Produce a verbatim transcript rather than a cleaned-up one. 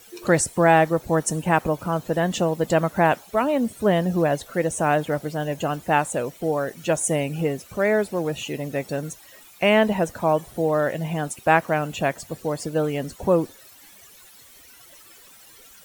Chris Bragg reports in Capitol Confidential that Democrat Brian Flynn, who has criticized Representative John Faso for just saying his prayers were with shooting victims, and has called for enhanced background checks before civilians, quote,